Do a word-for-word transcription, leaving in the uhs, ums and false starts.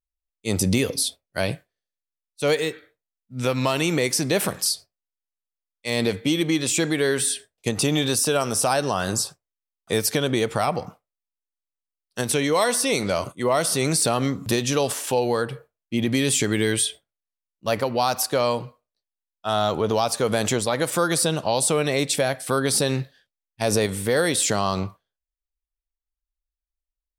into deals, right? So it the money makes a difference. And if B two B distributors continue to sit on the sidelines, it's going to be a problem. And so you are seeing, though, you are seeing some digital forward B two B distributors like a Watsco, uh, with Watsco Ventures, like a Ferguson, also in H V A C. Ferguson has a very strong